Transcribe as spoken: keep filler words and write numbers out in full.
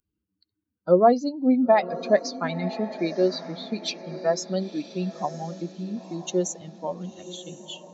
A rising greenback attracts financial traders who switch investment between commodity futures and foreign exchange